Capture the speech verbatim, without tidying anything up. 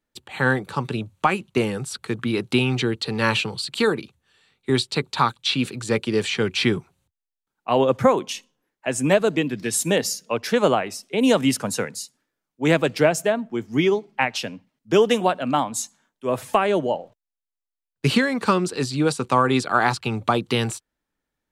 parent company ByteDance could be a danger to national security. Here's TikTok chief executive Shou Chew. Our approach has never been to dismiss or trivialize any of these concerns. We have addressed them with real action, building what amounts to a firewall. The hearing comes as U S authorities are asking ByteDance